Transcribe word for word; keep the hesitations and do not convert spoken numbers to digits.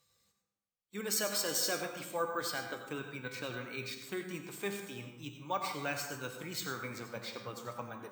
UNICEF says seventy-four percent of Filipino children aged thirteen to fifteen eat much less than the three servings of vegetables recommended